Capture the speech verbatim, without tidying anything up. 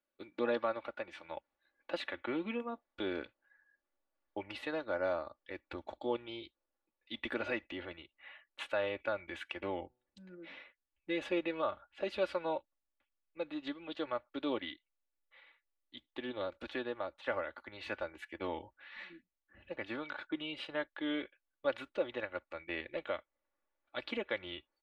ドライバーの方にその、確か Google マップを見せながら、えっと、ここに行ってくださいっていうふうに伝えたんですけど、うん。で、それでまあ、最初はその、まあ、で、自分も一応マップ通り行ってるのは途中でまあ、ちらほら確認してたんですけど、なんか自分が確認しなく、まあずっとは見てなかったんで、なんか明らかに